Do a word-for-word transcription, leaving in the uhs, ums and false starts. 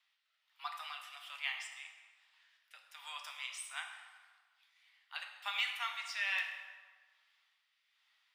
McDonald's na Floriańskiej. To, to było to miejsce. Ale pamiętam, wiecie,